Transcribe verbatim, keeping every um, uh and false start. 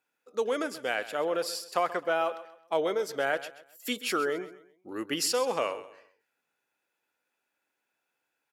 The women's match. I want to talk about a women's match featuring Ruby Soho.